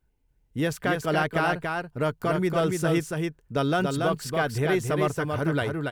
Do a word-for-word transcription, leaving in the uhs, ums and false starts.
यसका कलाकार र कर्मीदल सहित सहित द लन्च बक्सका धेरै समर्थकहरूलाई